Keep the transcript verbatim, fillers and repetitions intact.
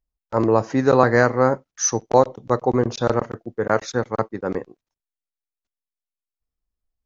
Amb la fi de la guerra, Sopot va començar a recuperar-se ràpidament.